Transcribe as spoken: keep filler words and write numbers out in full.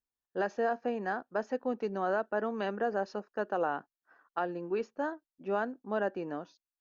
La seva feina va ser continuada per un membre de Softcatalà, el lingüista Joan Moratinos.